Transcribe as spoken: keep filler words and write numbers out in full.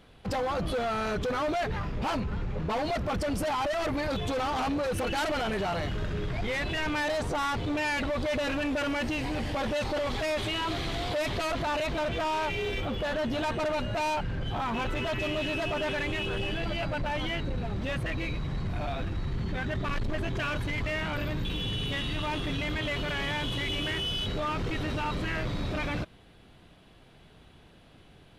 चुनाव में हम बहुमत परसेंट से आ रहे हैं और चुनाव हम सरकार बनाने जा रहे हैं। ये थे हमारे साथ में एडवोकेट अरविंद वर्मा जी, प्रदेश प्रवक्ता ऐसे हम एक और कार्यकर्ता जिला प्रवक्ता हर्षिता चुन्नू जी से पता करेंगे। ये बताइए, जैसे कि पाँच में से चार सीटें अरविंद केजरीवाल दिल्ली में लेकर आए हैं एमसीडी में, तो आप किस हिसाब से उत्तराखंड